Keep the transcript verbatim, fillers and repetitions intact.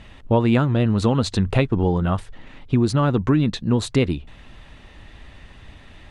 While the young man was honest and capable enough, he was neither brilliant nor steady.